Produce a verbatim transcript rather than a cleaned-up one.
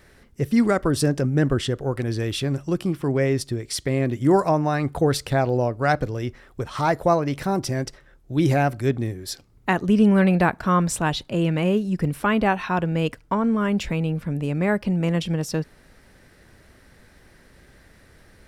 If you represent a membership organization looking for ways to expand your online course catalog rapidly with high-quality content, we have good news. At leadinglearning.com slash AMA, you can find out how to make online training from the American Management Association